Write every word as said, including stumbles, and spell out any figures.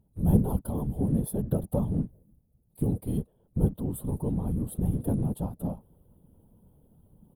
میں ناکام ہونے سے ڈرتا ہوں کیونکہ میں دوسروں کو مایوس نہیں کرنا چاہتا۔